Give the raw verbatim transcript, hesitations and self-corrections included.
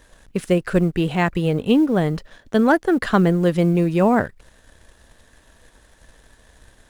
If they couldn't be happy in England, then let them come and live in New York.